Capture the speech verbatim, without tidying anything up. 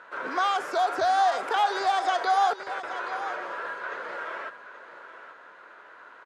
Masote, Kaliagado.